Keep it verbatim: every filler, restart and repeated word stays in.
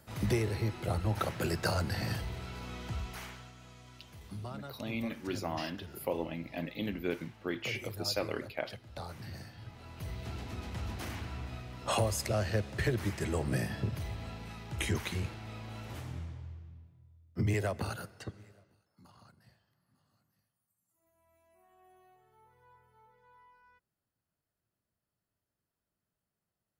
दे रहे प्राणों का बलिदान है। McLean resigned following an inadvertent breach of the salary cap. हौसला है फिर भी दिलों में, क्योंकि मेरा भारत